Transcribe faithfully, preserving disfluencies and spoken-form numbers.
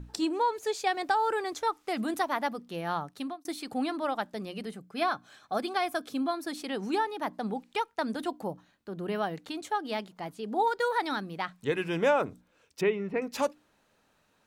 김범수 씨 하면 떠오르는 추억들 문자 받아볼게요. 김범수 씨 공연 보러 갔던 얘기도 좋고요. 어딘가에서 김범수 씨를 우연히 봤던 목격담도 좋고 또 노래와 얽힌 추억 이야기까지 모두 환영합니다. 예를 들면 제 인생 첫